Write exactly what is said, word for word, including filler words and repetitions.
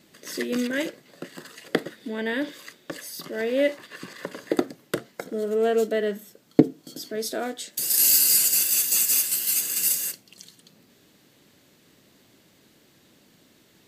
So you might want to spray it with a little bit of spray starch.